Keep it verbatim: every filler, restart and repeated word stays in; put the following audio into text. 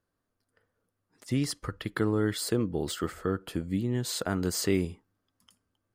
These particular symbols refer to Venus and the sea.